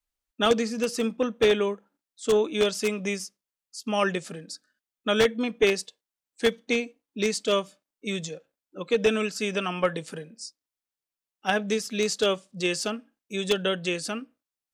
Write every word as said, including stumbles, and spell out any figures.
Now this is the simple payload. So you are seeing this small difference. Now let me paste fifty list of user. Okay, then we'll see the number difference. I have this list of JSON, user.json.